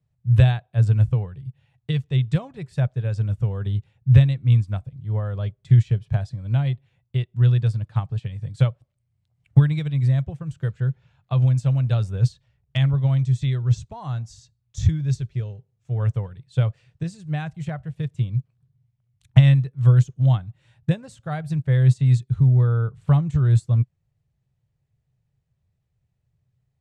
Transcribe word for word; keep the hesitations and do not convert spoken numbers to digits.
that as an authority. If they don't accept it as an authority, then it means nothing. You are like two ships passing in the night. It really doesn't accomplish anything. So we're going to give an example from Scripture of when someone does this, and we're going to see a response to this appeal for authority. So this is Matthew chapter fifteen and verse one. Then the scribes and Pharisees who were from Jerusalem